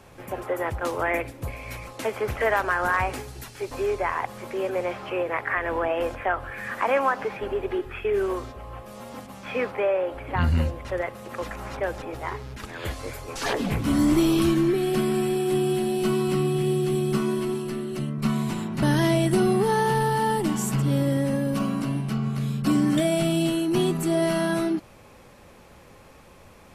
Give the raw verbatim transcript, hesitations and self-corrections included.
Something that the Lord has just put on my life to do that, to be in ministry in that kind of way. And so I didn't want the C D to be too too big sounding, mm-hmm. so that people could still do that. That was this new project. Believe me, by the water still, you lay me down.